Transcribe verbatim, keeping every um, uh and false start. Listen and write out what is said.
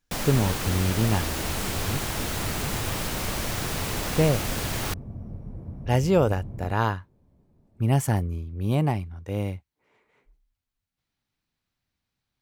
とてもお気に入りなんですね。で、ラジオだったら皆さんに見えないので、